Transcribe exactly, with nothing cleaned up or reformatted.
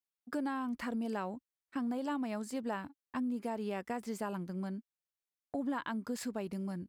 गोनांथार मेलाव थांनाय लामायाव जेब्ला आंनि गारिआ गाज्रि जालांदोंमोन, अब्ला आं गोसो बायदोंमोन।